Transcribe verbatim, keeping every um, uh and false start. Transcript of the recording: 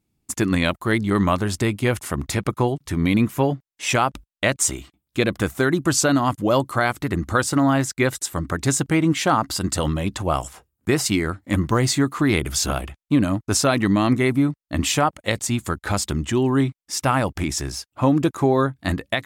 Instantly upgrade your Mother's Day gift from typical to meaningful? Shop Etsy. Get up to thirty percent off well-crafted and personalized gifts from participating shops until May twelfth. This year, embrace your creative side. You know, the side your mom gave you. And shop Etsy for custom jewelry, style pieces, home decor, and